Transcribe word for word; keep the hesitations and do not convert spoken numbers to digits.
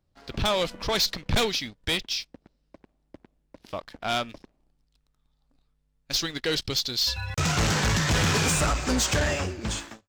The power of Christ compels you, bitch! Fuck. Um... Let's ring the Ghostbusters. Something strange